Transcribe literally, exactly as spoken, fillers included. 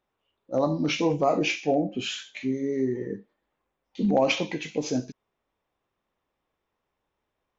Ela mostrou vários pontos que, que mostram que, tipo assim,